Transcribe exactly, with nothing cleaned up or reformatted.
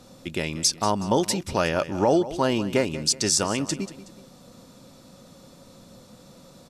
games are multiplayer role-playing games designed to be